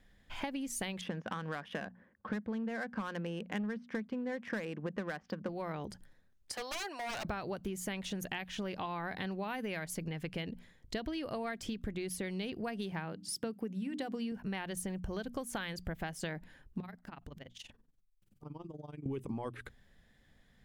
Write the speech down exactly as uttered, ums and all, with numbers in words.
heavy sanctions on Russia, crippling their economy and restricting their trade with the rest of the world. To learn more about what these sanctions actually are and why they are significant, W O R T producer Nate Wegehout spoke with U W-Madison political science professor Mark Koplovich. I'm on the line with Mark.